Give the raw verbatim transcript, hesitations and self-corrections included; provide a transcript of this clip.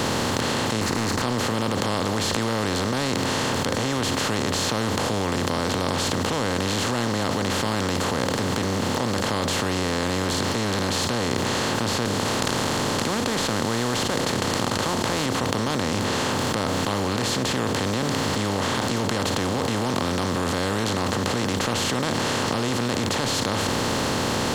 He's, he's come from another part of the whiskey world, he's a mate, but he was treated so poorly by his last employer, and he just rang me up when he finally quit. He'd been on the cards for a year, and he was, he was in a state. I said, do you want to do something where you're respected? I can't pay you proper money, but I will listen to your opinion. You'll, you'll be able to do what you want on a number of areas, and I'll completely trust you on it. I'll even let you test stuff